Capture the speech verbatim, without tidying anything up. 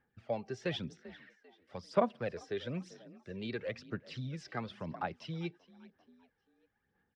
informed decisions. For software decisions, the needed expertise comes from I T,